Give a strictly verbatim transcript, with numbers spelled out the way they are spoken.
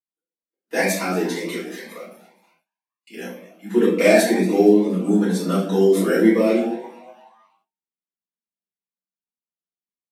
That's how they take everything from you. You know, you put a basket of gold in the room and there's enough gold for everybody.